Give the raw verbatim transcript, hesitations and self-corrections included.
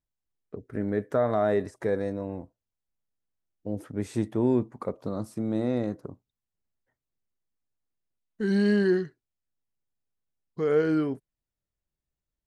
O primeiro tá lá, eles querendo um, um substituto pro Capitão Nascimento. E, mano,